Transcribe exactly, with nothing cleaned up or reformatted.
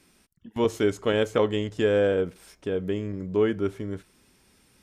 E vocês conhecem alguém que é, que é bem doido assim nesse